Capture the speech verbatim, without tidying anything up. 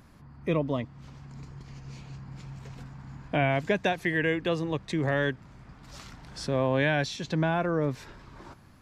it'll blink. Uh, I've got that figured out. Doesn't look too hard. So yeah, it's just a matter of